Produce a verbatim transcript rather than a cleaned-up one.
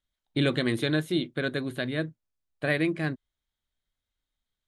Y lo que mencionas, sí, pero ¿te gustaría traer en cantidad